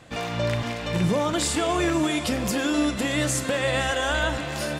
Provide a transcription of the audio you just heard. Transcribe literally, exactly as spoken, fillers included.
We wanna show you we can do this better.